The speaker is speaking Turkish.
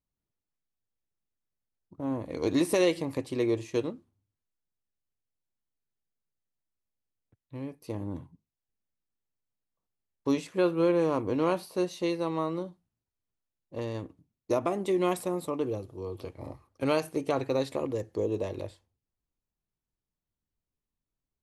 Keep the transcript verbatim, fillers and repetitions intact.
Ha, e, lisedeyken kaçıyla görüşüyordun? Evet yani. Bu iş biraz böyle ya. Üniversite şey zamanı e, ya bence üniversiteden sonra da biraz bu olacak ama. Üniversitedeki arkadaşlar da hep böyle derler.